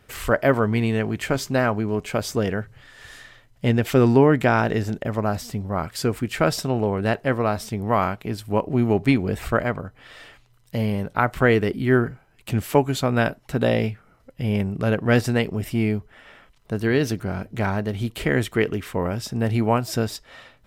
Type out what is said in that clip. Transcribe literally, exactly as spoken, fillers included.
forever, meaning that we trust now, we will trust later. And that for the Lord God is an everlasting rock. So if we trust in the Lord, that everlasting rock is what we will be with forever. And I pray that you can focus on that today and let it resonate with you, that there is a God, that he cares greatly for us, and that he wants us